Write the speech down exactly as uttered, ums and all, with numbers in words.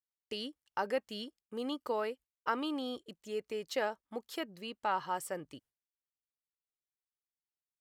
मट्टी, अगती, मिनिकोय्, अमिनी इत्येते च मुख्यद्वीपाः सन्ति।